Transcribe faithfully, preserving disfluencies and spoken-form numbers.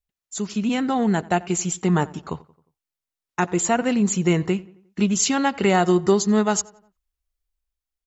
sugiriendo un ataque sistemático. A pesar del incidente, Trivision ha creado dos nuevas